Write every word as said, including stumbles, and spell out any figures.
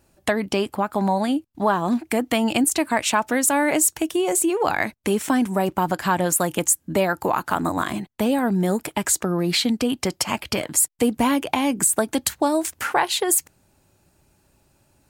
Third date guacamole? Well, good thing Instacart shoppers are as picky as you are. They find ripe avocados like it's their guac on the line. They are milk expiration date detectives. They bag eggs like the twelve precious